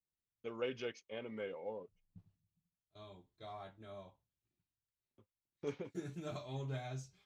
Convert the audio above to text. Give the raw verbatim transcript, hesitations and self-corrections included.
The Ragex anime arc. Oh God, no. The old ass